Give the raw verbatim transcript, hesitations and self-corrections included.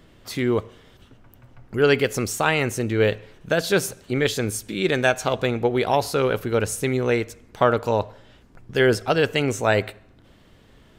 to really get some science into it, that's just emission speed, and that's helping. But we also, if we go to simulate particle, there's other things like